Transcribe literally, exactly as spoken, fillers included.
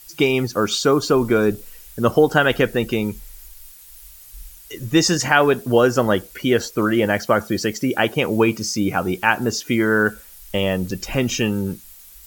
games are so, so good. And the whole time I kept thinking, this is how it was on like P S three and Xbox three sixty. I can't wait to see how the atmosphere and the tension